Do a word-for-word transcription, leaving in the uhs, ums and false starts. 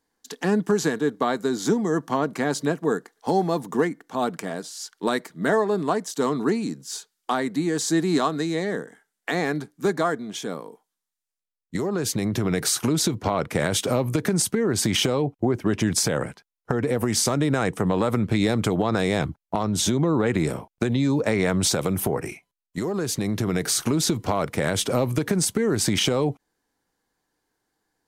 and presented by the Zoomer Podcast Network, home of great podcasts like Marilyn Lightstone Reads, Idea City on the Air, and The Garden Show. You're listening to an exclusive podcast of The Conspiracy Show with Richard Syrett. Heard every Sunday night from eleven p.m. to one a.m. on Zoomer Radio, the new A M seven forty. You're listening to an exclusive podcast of The Conspiracy Show